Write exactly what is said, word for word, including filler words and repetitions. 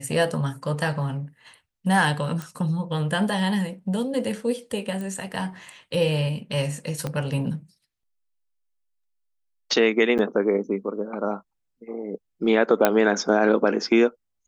a tu mascota con, nada, con, como con tantas ganas de, ¿dónde te fuiste? ¿Qué haces acá? Eh, es, es súper lindo. Che, qué lindo esto que decís, porque es verdad. Eh, mi gato también hace algo parecido.